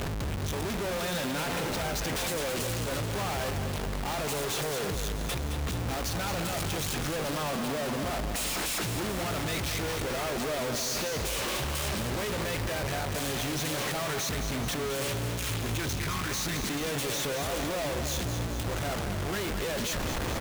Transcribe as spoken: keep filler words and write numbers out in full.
So we go in and knock the plastic fillers that apply out of those holes. Now it's not enough just to drill them out and weld them up. We want to make sure that our wells stay. And the way to make that happen is using a countersinking tool to just countersink the edges so our wells will have a great edge